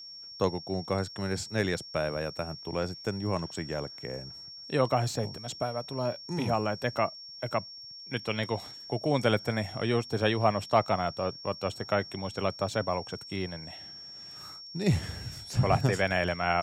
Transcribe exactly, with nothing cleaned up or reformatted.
toukokuun kahdeskymmenesneljäs päivä ja tähän tulee sitten juhannuksen jälkeen. Joo, kahdeskymmenesseitsemäs päivä tulee pihalle, että eka, eka nyt on niinku, kun kuuntelette, niin on justi se juhannus takana ja toivottavasti kaikki muisti laittaa sebalukset kiinni, niin niin. Kun lähtii veneilemään ja